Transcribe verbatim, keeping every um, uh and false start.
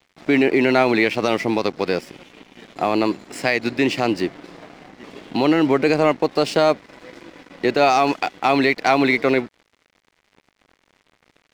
Union Awami লীগের সাধারণ সম্পাদক পদে আছি। আমার নাম সাইদুদ্দিন সঞ্জীব। মনোনয়ন বোর্ডের কাছে আমার প্রত্যাশা, যেহেতু আওয়ামী লীগ আওয়ামী লীগ একটা অনেক